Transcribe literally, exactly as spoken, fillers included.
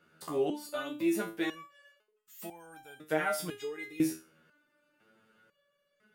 schools. Um, these have been, for the vast majority of these